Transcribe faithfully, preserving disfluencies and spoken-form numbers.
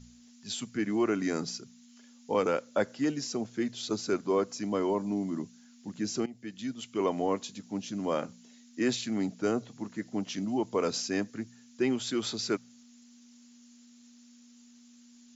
de superior aliança. Ora, aqueles são feitos sacerdotes em maior número, porque são impedidos pela morte de continuar. Este, no entanto, porque continua para sempre, tem o seu sacerdócio